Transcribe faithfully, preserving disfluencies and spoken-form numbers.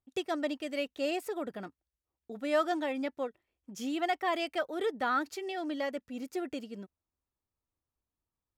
I T കമ്പനിക്കെതിരെ case കൊടുക്കണം. ഉപയോഗം കഴിഞ്ഞപ്പോൾ ജീവനക്കാരെയൊക്കെ ഒരു ദാക്ഷിണ്യവുമില്ലാതെ പിരിച്ചുവിട്ടിരിക്കുന്നു.